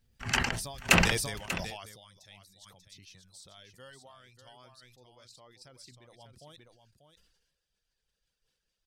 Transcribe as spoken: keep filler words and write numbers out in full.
It's not good. They're, they're one of the high-flying teams in this competition, so very worrying times for the West Tigers. Had a bit at one point.